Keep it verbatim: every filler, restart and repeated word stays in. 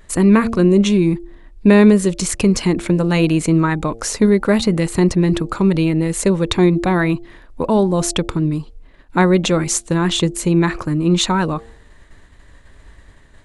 and Macklin the Jew. Murmurs of discontent from the ladies in my box, who regretted their sentimental comedy and their silver-toned Barry, were all lost upon me. I rejoiced that I should see Macklin in Shylock.